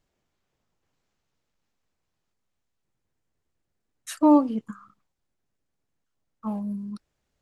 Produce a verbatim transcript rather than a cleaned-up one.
추억이다. 어,